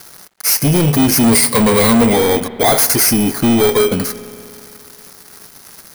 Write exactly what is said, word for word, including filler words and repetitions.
Ski enthusiasts from around the world watch to see who will live.